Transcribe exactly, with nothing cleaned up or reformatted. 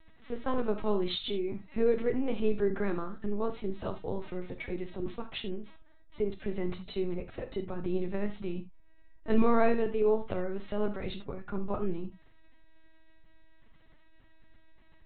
the son of a Polish Jew, who had written the Hebrew grammar and was himself author of the treatise on fluxions, since presented to and accepted by the university, and moreover the author of a celebrated work on botany.